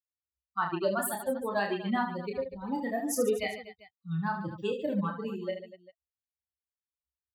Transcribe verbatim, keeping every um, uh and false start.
அதிகமா சத்தம் போடாதீங்கன்னு அவங்க கிட்ட பல தடவை சொல்லிட்டேன். ஆனா அவங்க கேக்குற மாதிரி இல்ல.